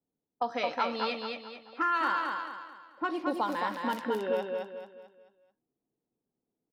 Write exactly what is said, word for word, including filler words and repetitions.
โอเคเอางี้ถ้าถ้าที่กูฟังนะมันคือ